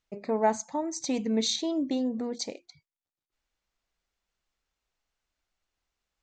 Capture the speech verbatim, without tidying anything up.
corresponds to the machine being booted.